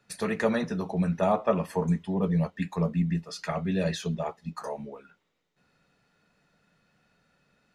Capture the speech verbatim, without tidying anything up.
È storicamente documentata la fornitura di una piccola Bibbia tascabile ai soldati di Cromwell.